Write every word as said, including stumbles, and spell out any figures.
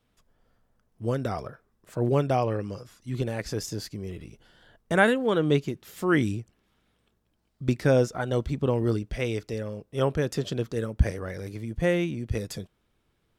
One dollar. For one dollar a month, you can access this community. And I didn't want to make it free because I know people don't really pay if they don't, you don't pay attention if they don't pay, right? Like if you pay, you pay attention.